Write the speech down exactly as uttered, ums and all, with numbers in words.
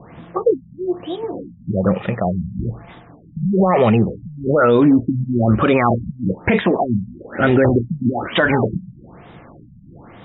I don't think I'll you want one either. Road, I'm putting out the pixel. I'm going to start starting to